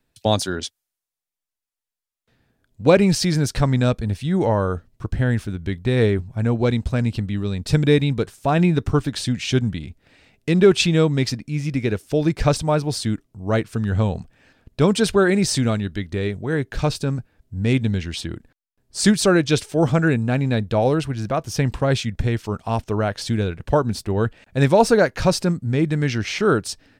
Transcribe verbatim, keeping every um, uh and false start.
sponsors. Wedding season is coming up, and if you are preparing for the big day, I know wedding planning can be really intimidating, but finding the perfect suit shouldn't be. Indochino makes it easy to get a fully customizable suit right from your home. Don't just wear any suit on your big day, wear a custom made-to-measure suit. Suits start at just four hundred ninety-nine dollars, which is about the same price you'd pay for an off-the-rack suit at a department store. And they've also got custom made-to-measure shirts